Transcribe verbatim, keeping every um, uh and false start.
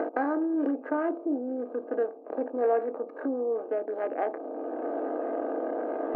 Um, we tried to use the sort of technological tools that we had access